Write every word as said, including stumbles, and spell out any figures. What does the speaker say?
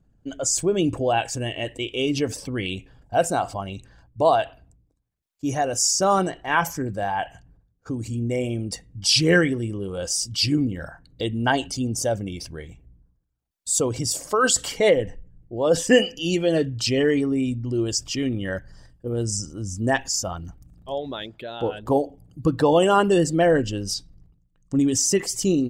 a swimming pool accident at the age of three. That's not funny. But he had a son after that who he named Jerry Lee Lewis Junior in nineteen seventy-three. So his first kid wasn't even a Jerry Lee Lewis Junior It was his next son. Oh, my God. But, go, but going on to his marriages, when he was sixteen,